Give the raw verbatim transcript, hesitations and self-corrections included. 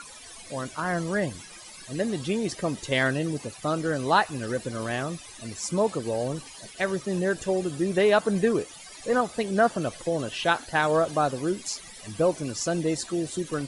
or an iron ring. And then the genies come tearing in with the thunder and lightning a-ripping around, and the smoke a-rolling, and everything they're told to do, they up and do it. They don't think nothing of pulling a shot tower up by the roots and belting a Sunday school superintendent